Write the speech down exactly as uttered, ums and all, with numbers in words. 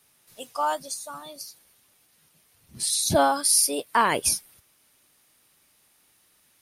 e condições sociais